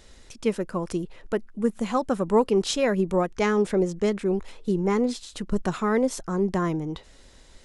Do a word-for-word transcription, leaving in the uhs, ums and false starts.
difficulty, but with the help of a broken chair he brought down from his bedroom, he managed to put the harness on Diamond.